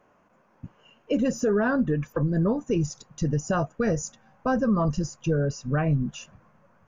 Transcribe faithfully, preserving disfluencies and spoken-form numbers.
It is surrounded from the northeast to the southwest by the Montes Jurus Range.